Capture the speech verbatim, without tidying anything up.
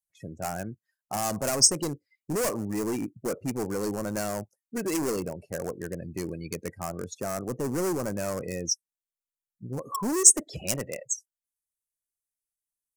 time. Um, but I was thinking, you know what really, what people really want to know? They really don't care what you're going to do when you get to Congress, John. What they really want to know is, wh- who is the candidate?